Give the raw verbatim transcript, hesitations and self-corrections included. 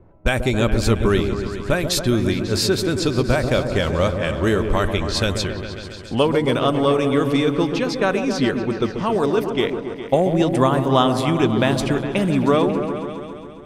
Backing up is a breeze, thanks to the assistance of the backup camera and rear parking sensors. Loading and unloading your vehicle just got easier with the power liftgate. All-wheel drive allows you to master any road